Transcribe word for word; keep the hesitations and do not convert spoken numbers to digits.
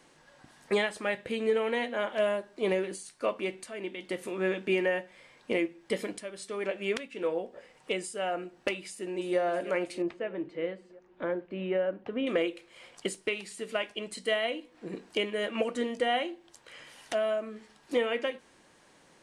yeah, that's my opinion on it. Uh, you know, it's got to be a tiny bit different with it being a, you know, different type of story. Like the original is um, based in the uh, nineteen seventies, and the uh, the remake is based of like in today, in the modern day. Um, you know, I'd like.